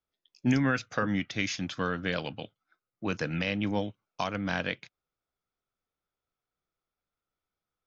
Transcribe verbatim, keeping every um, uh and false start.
Numerous permutations were available, with a manual, automatic,